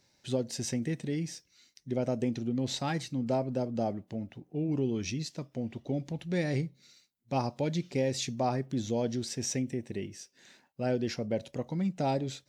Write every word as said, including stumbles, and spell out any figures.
episódio sessenta e três, ele vai estar dentro do meu site no w w w ponto ourologista ponto com ponto b r barra podcast barra episódio sessenta e três. Lá eu deixo aberto para comentários